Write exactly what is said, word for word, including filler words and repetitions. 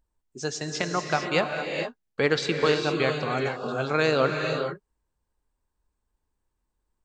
Esa esencia no cambia, pero sí puede cambiar todas las cosas alrededor.